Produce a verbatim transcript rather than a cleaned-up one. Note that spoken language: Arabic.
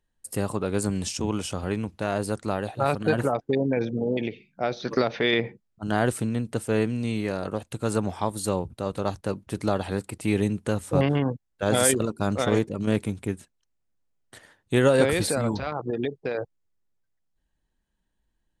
هاخد اجازة من الشغل شهرين وبتاع، عايز اطلع رحلة، عايز فانا عارف. تطلع فين يا زميلي؟ عايز تطلع فين؟ انا عارف ان انت فاهمني، رحت كذا محافظة وبتاع، وطلعت بتطلع رحلات كتير انت، ف امم عايز ايوه، اسألك عن شوية ايوه. اماكن كده. ايه رأيك في اسأل يا سيوة؟ صاحبي اللي انت.